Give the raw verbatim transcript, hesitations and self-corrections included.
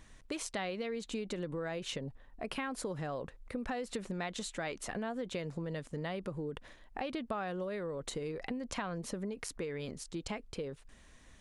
This day there is due deliberation, a council held, composed of the magistrates and other gentlemen of the neighbourhood, aided by a lawyer or two and the talents of an experienced detective.